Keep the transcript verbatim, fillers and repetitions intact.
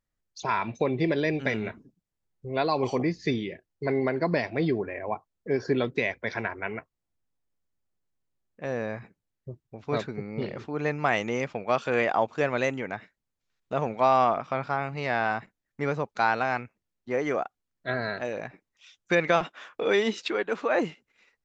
สามคนที่มันเล่นอืมเป็นอ่ะแล้วเราเป็นคนที่สี่อ่ะมันมันก็แบกไม่อยู่แล้วอ่ะเออคือเราแจกไปขนาดนั้นอ่ะเออผมพูแบบดถึงอืมผู้เล่นใหม่นี่ผมก็เคยเอาเพื่อนมาเล่นอยู่นะแล้วผมก็ค่อนข้างที่จะมีประสบการณ์แล้วกันเยอะอยู่อะอ่เออาเพื่อนก็เฮ้ยช่วยด้วย